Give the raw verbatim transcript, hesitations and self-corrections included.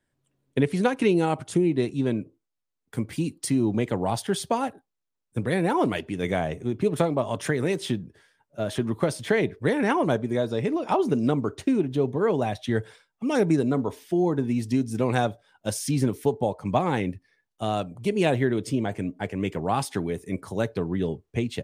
And if he's not getting an opportunity to even compete to make a roster spot, then Brandon Allen might be the guy. People are talking about, oh, Trey Lance should uh, should request a trade. Brandon Allen might be the guy who's like, hey, look, I was the number two to Joe Burrow last year. I'm not going to be the number four to these dudes that don't have a season of football combined. Uh, get me out of here to a team I can I can make a roster with and collect a real paycheck.